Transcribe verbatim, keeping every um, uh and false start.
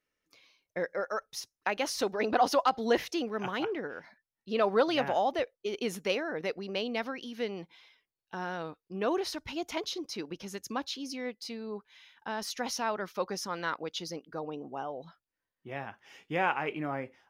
or, or, or I guess sobering, but also uplifting reminder, you know, really yeah. of all that is there that we may never even uh, notice or pay attention to, because it's much easier to uh, stress out or focus on that which isn't going well. Yeah. Yeah. I, you know, I,